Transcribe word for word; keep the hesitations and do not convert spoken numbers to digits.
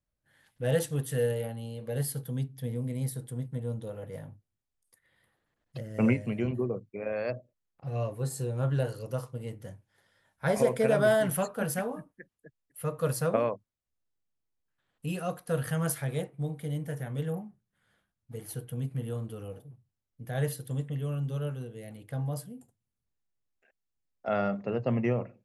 بلاش بوت يعني، بلاش ستمائة مليون جنيه، ستمائة مليون دولار يعني. مية اه. مليون دولار ياه. آه، بص مبلغ ضخم جدا. هو عايزك كده الكلام بقى رخيص. نفكر سوا. فكر سوا. اه. ايه اكتر خمس حاجات ممكن انت تعملهم بال ستمائة مليون دولار دول؟ انت عارف ستمائة مليون دولار يعني كام مصري؟ آه، تلاتة مليار.